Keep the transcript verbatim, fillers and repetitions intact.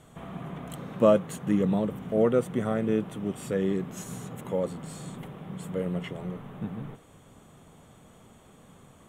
but the amount of orders behind it would say it's, of course, it's, it's very much longer. Mm-hmm.